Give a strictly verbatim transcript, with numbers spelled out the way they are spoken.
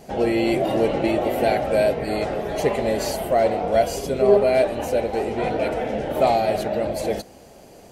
Would be the fact that the chicken is fried in breasts and all that, instead of it being like thighs or drumsticks.